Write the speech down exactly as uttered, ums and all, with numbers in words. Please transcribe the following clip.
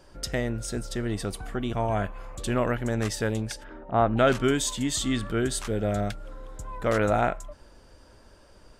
ten sensitivity, so it's pretty high. Do not recommend these settings. Um, no boost. Used to use boost, but uh, got rid of that.